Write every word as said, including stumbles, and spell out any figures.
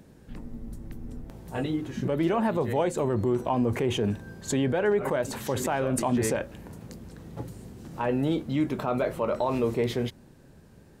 I need you to shoot. But we don't have a voiceover booth on location, so you better request for silence on the set. I need you to come back for the on location.